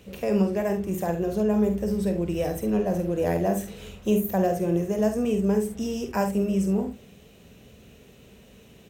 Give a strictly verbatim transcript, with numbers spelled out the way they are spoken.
Queremos garantizar no solamente su seguridad, sino la seguridad de las instalaciones de las mismas y asimismo